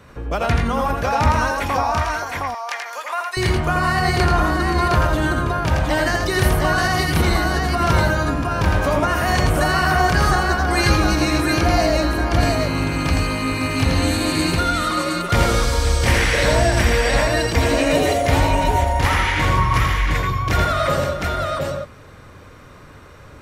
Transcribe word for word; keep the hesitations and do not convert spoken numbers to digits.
But I know I got caught. Put my feet right on the margin, and I just might hit the bottom. Throw my hands out on the breeze, yeah.